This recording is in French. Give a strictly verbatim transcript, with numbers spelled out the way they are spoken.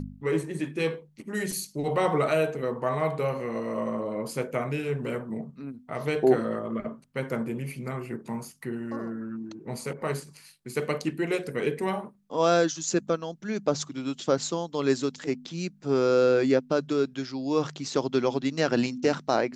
Ouais, Ils ils étaient plus probables à être ballon d'or euh, cette année, mais bon, Hmm. avec Oh, euh, la perte en demi-finale, je pense que on sait pas, je ne sais pas qui peut l'être. Et toi? ouais, je ne sais pas non plus, parce que de toute façon, dans les autres équipes, il n'y a pas de, de joueurs qui sortent de l'ordinaire. L'Inter, par exemple,